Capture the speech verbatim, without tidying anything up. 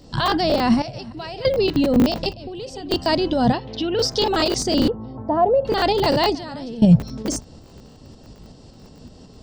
आ गया है। एक वायरल वीडियो में एक पुलिस अधिकारी द्वारा जुलूस के माइक से ही धार्मिक नारे लगाए जा रहे हैं। इस